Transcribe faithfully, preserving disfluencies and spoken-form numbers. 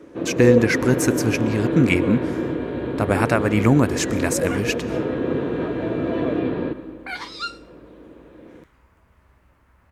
stillende Spritze zwischen die Rippen geben. Dabei hat er aber die Lunge des Spielers erwischt.